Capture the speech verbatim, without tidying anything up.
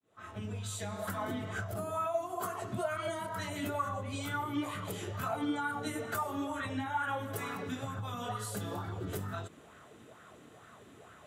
We shall find, oh, but I'm not that old young, I'm not that old, and I don't think the world is so